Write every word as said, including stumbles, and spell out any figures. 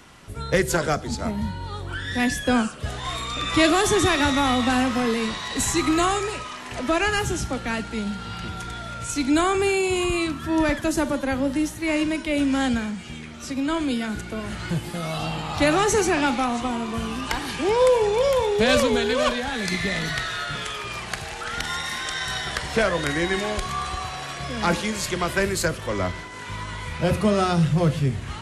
Έτσι αγάπησα. Okay. Ευχαριστώ. Και εγώ σας αγαπάω πάρα πολύ. Συγγνώμη, μπορώ να σας πω κάτι. Συγγνώμη που εκτός από τραγουδίστρια είμαι και η μάνα. Συγγνώμη για αυτό. Και εγώ σας αγαπάω πάρα πολύ. Παίζουμε λίγο reality game. Χαίρομαι, Νίνη μου. Αρχίζεις και μαθαίνεις εύκολα. Εύκολα όχι.